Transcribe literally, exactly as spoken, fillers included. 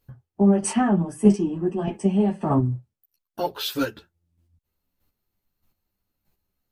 or a town or city you would like to hear from. Oxford.